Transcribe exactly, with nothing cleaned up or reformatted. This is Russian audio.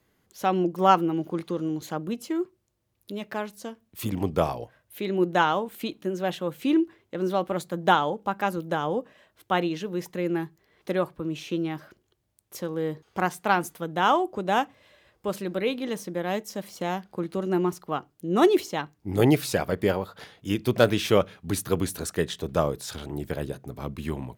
самому главному культурному событию, мне кажется. Фильму «Дао». Фильму «Дао». Фи... Ты называешь его фильм, я бы назвала просто «Дао», показу «Дао». В Париже выстроено в трех помещениях целое пространство «Дао», куда после Брейгеля собирается вся культурная Москва. Но не вся. Но не вся, во-первых. И тут надо еще быстро-быстро сказать, что «Дао» — это совершенно невероятного объема